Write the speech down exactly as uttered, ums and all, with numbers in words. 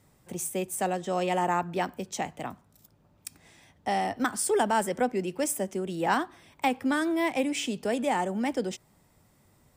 tristezza, la gioia, la rabbia, eccetera. Eh, ma sulla base proprio di questa teoria, Ekman è riuscito a ideare un metodo